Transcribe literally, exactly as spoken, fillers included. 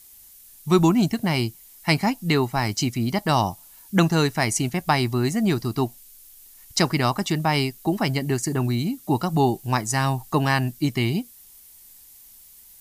Với bốn hình thức này, hành khách đều phải chi phí đắt đỏ, đồng thời phải xin phép bay với rất nhiều thủ tục. Trong khi đó, các chuyến bay cũng phải nhận được sự đồng ý của các bộ Ngoại giao, Công an, Y tế.